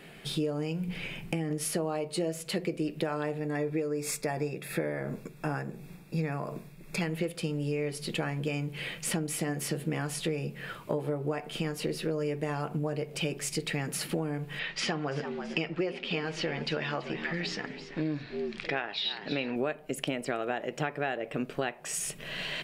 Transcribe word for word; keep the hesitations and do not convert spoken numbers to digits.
healing. And so I just took a deep dive and I really studied for, uh, you know, ten, fifteen years to try and gain some sense of mastery over what cancer is really about and what it takes to transform someone with cancer into a healthy person. Mm. Gosh, I mean, what is cancer all about? Talk about a complex